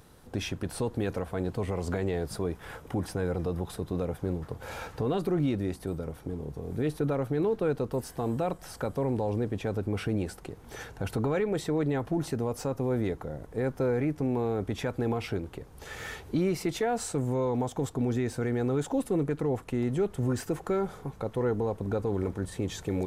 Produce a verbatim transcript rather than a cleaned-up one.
тысяча пятьсот метров, они тоже разгоняют свой пульс, наверное, до двухсот ударов в минуту, то у нас другие двести ударов в минуту. двести ударов в минуту – это тот стандарт, с которым должны печатать машинистки. Так что говорим мы сегодня о пульсе двадцатого века. Это ритм печатной машинки. И сейчас в Московском музее современного искусства на Петровке идет выставка, которая была подготовлена Политехническим